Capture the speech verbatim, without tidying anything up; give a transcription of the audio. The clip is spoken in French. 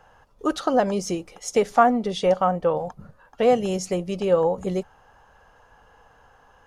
Outre la musique, Stéphane de Gérando réalise les vidéos et les